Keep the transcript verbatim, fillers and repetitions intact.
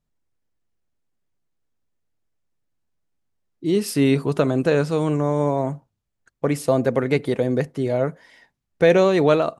Y sí, justamente eso es un nuevo horizonte por el que quiero investigar, pero igual a-